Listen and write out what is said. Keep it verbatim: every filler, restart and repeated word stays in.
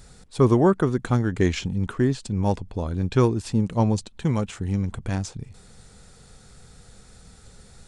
So the work of the congregation increased and multiplied until it seemed almost too much for human capacity.